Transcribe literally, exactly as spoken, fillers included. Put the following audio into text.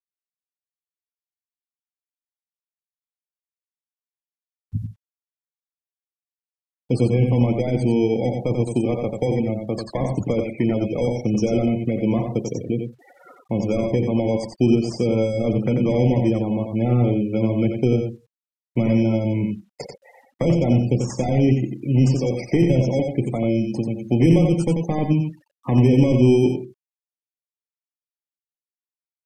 Das ist auf jeden Fall mal geil, so auch das, was du gerade davor genannt hast. Basketball spielen habe ich auch schon sehr lange nicht mehr gemacht tatsächlich. Und es wäre auf jeden Fall mal was Cooles, äh, also könnten wir auch mal wieder mal machen, ja, also, wenn man möchte. Ich meine, ähm, weiß gar nicht, das ist eigentlich, mir ist es auch später erst aufgefallen, so, wo wir mal gezockt haben, haben wir immer so